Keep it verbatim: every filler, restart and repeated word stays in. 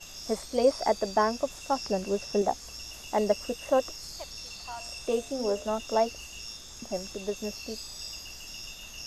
His place at the Bank of Scotland was filled up, and the quixote taking was not like him to business people.